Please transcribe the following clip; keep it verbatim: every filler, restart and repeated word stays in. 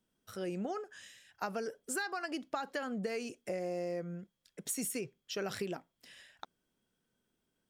אחרי אימון, אבל זה בוא נגיד פאטרן די אה, בסיסי של אכילה.